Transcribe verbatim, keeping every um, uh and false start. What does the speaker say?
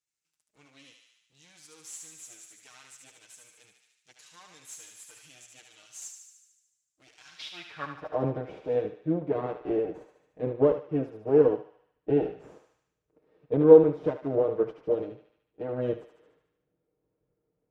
When we use those senses that God has given us and, and the common sense that he has given us, we actually come to understand who God is and what his will is. In Romans chapter one, verse twenty, it reads,